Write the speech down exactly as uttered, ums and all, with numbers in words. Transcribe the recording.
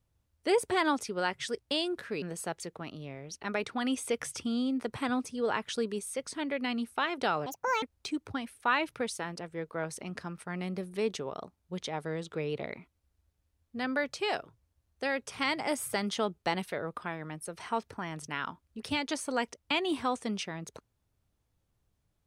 This penalty will actually increase in the subsequent years, and by twenty sixteen, the penalty will actually be six hundred ninety-five dollars, or two point five percent of your gross income for an individual, whichever is greater. Number two, there are ten essential benefit requirements of health plans now. You can't just select any health insurance plan.